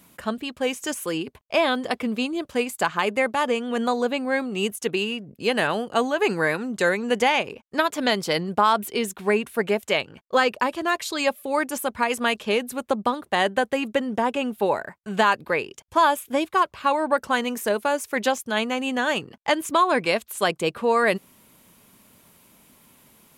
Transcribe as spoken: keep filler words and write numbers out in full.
comfy place to sleep, and a convenient place to hide their bedding when the living room needs to be, you know, a living room during the day. Not to mention, Bob's is great for gifting. Like, I can actually afford to surprise my kids with the bunk bed that they've been begging for. That great. Plus, they've got power reclining sofas for just nine ninety-nine. And smaller gifts like decor and